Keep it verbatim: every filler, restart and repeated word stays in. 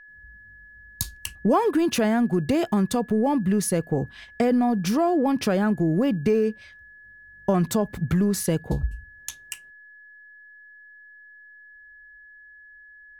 One green triangle dey on top one blue circle, and now draw one triangle wey dey on top blue circle.